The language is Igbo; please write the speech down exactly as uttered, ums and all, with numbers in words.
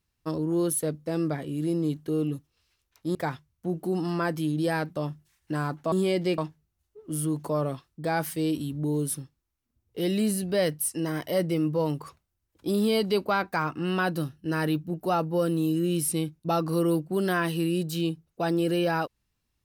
ruo Septemba iri na itoolu ka puku mmadụ iri atọ na atọ ihe dịka zukọrọ gafee igbe ozu Elizabeth na Edinburgh. Ihe dịkwa ka mmadụ narị puku abụọ na iri ise gbagoro okwu n'ahịrị iji kwanyere ya